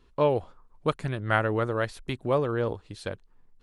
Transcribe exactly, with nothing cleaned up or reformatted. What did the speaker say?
"Oh, what can it matter whether I speak well or ill?" he said.